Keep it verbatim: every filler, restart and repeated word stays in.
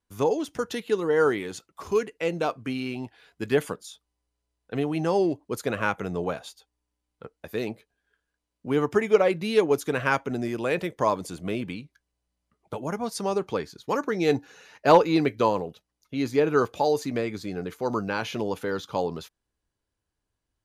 those particular areas could end up being the difference. I mean, we know what's going to happen in the West, I think. We have a pretty good idea what's going to happen in the Atlantic provinces, maybe. But what about some other places? I want to bring in L. Ian MacDonald. He is the editor of Policy Magazine and a former national affairs columnist.